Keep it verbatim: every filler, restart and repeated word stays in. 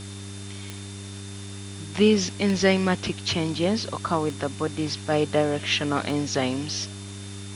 These enzymatic changes occur with the body's bidirectional enzymes.